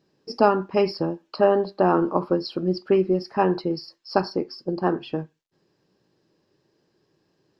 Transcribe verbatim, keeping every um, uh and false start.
Pakistan Pacer turned down offers from his previous counties, Sussex and Hampshire.